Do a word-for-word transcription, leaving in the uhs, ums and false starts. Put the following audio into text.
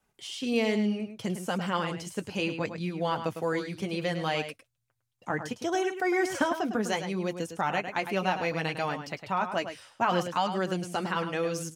Shein can somehow anticipate what you want before you can even like articulate it for yourself and present you with this product. I feel that way when I go on TikTok. Like, wow, this algorithm somehow knows